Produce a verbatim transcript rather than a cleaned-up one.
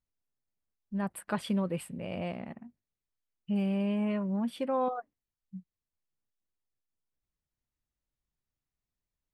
懐かしのですね。へえ、面白い。